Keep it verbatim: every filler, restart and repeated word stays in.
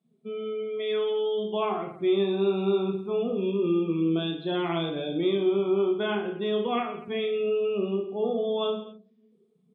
من ضعف ثم جعل من بعد ضعف قوة